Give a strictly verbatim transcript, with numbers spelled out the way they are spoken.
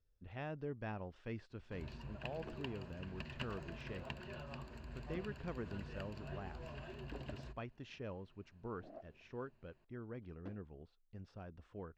had their battle face to face, and all three of them were terribly shaken. But they recovered themselves at last, despite the shells which burst at short but irregular intervals inside the fort.